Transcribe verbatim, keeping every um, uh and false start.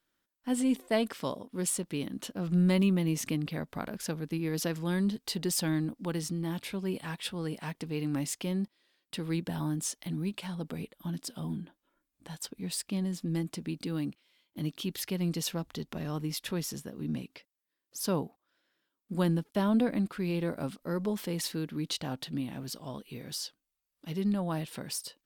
As a thankful recipient of many, many skincare products over the years, I've learned to discern what is naturally actually activating my skin to rebalance and recalibrate on its own. That's what your skin is meant to be doing, and it keeps getting disrupted by all these choices that we make. So, when the founder and creator of Herbal Face Food reached out to me, I was all ears. I didn't know why at first.